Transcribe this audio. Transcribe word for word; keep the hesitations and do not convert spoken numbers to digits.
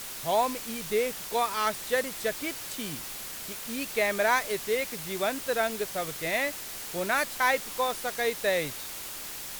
हम ई देखि कऽ आश्चर्यचकित छी कि ई कैमरा एतेक जीवन्त रङ्गसभकेँ कोना छापि कऽ सकैत अछि।